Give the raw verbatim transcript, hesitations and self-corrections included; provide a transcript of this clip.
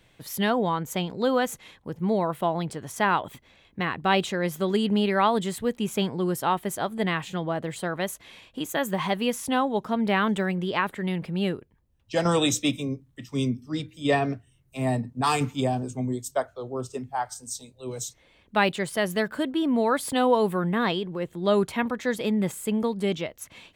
of snow on Saint Louis, with more falling to the south. Matt Beicher is the lead meteorologist with the Saint Louis office of the National Weather Service. He says the heaviest snow will come down during the afternoon commute. Generally speaking, between three p.m. and nine p.m. is when we expect the worst impacts in Saint Louis. Beicher says there could be more snow overnight with low temperatures in the single digits.